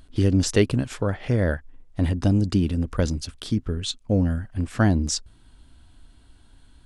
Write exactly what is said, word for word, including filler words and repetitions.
He had mistaken it for a hare, and had done the deed in the presence of keepers, owner, and friends.